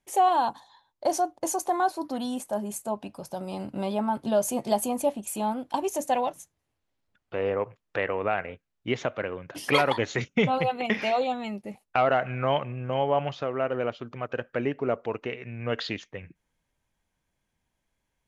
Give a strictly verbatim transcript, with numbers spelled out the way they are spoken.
Esa, eso, esos temas futuristas, distópicos también me llaman, los ci- la ciencia ficción. ¿Has visto Star Wars? Pero, pero Dani, ¿y esa pregunta? Claro que sí. Obviamente, obviamente. Ahora, no, no vamos a hablar de las últimas tres películas porque no existen.